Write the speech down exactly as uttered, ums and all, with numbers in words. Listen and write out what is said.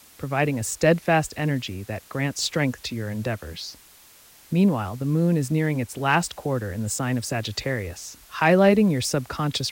providing a steadfast energy that grants strength to your endeavors. Meanwhile, the moon is nearing its last quarter in the sign of Sagittarius, highlighting your subconscious